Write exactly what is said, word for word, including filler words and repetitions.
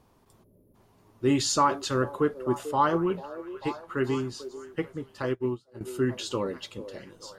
These sites are equipped with firewood, pit privies, picnic tables and food storage containers.